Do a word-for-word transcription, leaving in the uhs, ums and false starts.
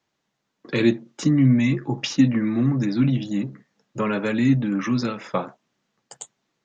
Elle est inhumée au pied du mont des Oliviers, dans la vallée de Josaphat.